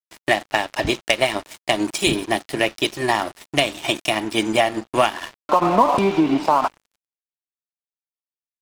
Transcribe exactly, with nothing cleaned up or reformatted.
และป่าผลิตไปแล้วดังที่นักธุรกิจลาวได้ให้การยืนยันว่ากำหนดที่ดินสร้าง